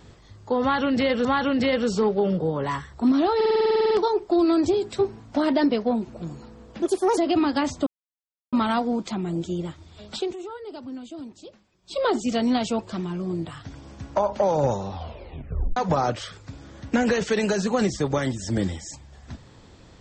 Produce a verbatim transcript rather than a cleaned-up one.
Komarunderu marunderu zogongola. Komarawe konkuno ndithu kwadambe konkuno. Mchifuwa chake magasto malawu utamangira. Chintu chooneka bwino chonchi chimazitanira chokha malonda. Oh oh. Abatu. Nanga ife lingazikwanise bwanji zimenezi.